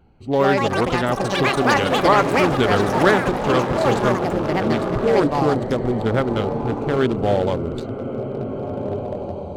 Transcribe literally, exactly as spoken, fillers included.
Lawyers are working off the system. You got fraudsters that are rampant throughout the system. And these poor insurance companies are having to, to carry the ball on this.